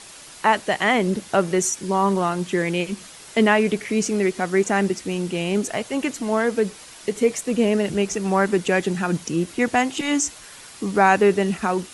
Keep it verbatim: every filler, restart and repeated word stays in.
at the end of this long, long journey, and now you're decreasing the recovery time between games, I think it's more of a, it takes the game and it makes it more of a judge on how deep your bench is rather than how